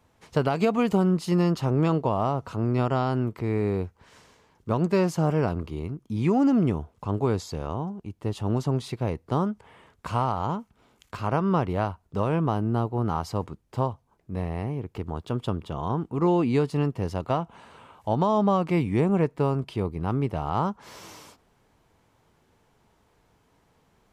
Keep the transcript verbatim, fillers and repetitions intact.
자, 낙엽을 던지는 장면과 강렬한 그 명대사를 남긴 이온음료 광고였어요. 이때 정우성 씨가 했던 가, 가란 말이야. 널 만나고 나서부터. 네, 이렇게 뭐 점점점으로 이어지는 대사가 어마어마하게 유행을 했던 기억이 납니다.